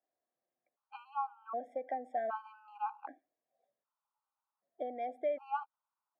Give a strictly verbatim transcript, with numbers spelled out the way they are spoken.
Ella no se cansaba de mirarla. En este día